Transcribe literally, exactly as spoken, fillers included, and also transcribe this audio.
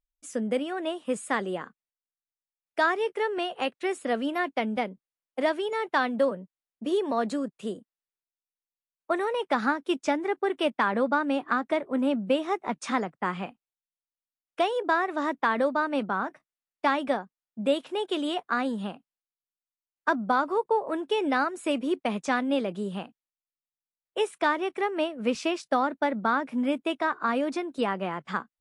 सुंदरियों ने हिस्सा लिया। कार्यक्रम में एक्ट्रेस रवीना टंडन, रवीना टांडोन भी मौजूद थी। उन्होंने कहा कि चंद्रपुर के ताडोबा में आकर उन्हें बेहद अच्छा लगता है। कई बार वह ताडोबा में बाघ, टाइगर देखने के लिए आई हैं। अब बाघों को उनके नाम से भी पहचानने लगी हैं। इस कार्यक्रम में विशेष तौर पर बाघ नृत्य का आयोजन किया गया था।